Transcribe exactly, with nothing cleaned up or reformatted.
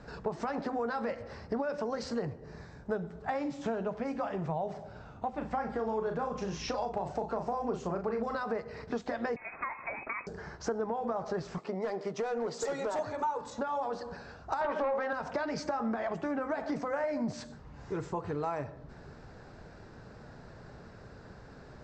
But Frankie wouldn't have it. He weren't for listening. And then Haynes turned up, he got involved. Offered Frankie a load of dough to just shut up or fuck off home with something, but he wouldn't have it. He just kept making send the mobile to this fucking Yankee journalist. So you took him out? No, I was I was over in Afghanistan, mate. I was doing a recce for Haynes. You're a fucking liar.